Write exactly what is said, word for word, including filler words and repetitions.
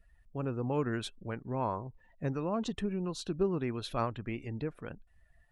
One of the motors went wrong, and the longitudinal stability was found to be indifferent.